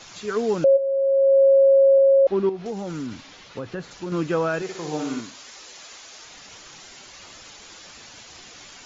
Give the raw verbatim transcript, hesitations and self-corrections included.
خاشعون قلوبهم وتسكن جوارحهم